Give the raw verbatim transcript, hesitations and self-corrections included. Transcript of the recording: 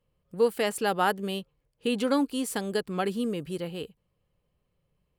وہ فیصل آباد میں ہیجڑوں کی سنگت مڑھی میں بھی رہے ۔